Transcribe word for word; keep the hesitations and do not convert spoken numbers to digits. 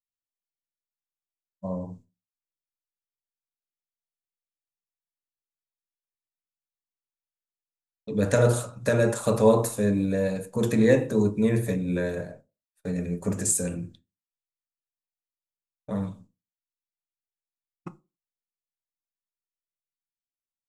اه. يبقى ثلاث ثلاث خطوات في ال... في كرة اليد، واثنين في ال... في كرة السلة. اه.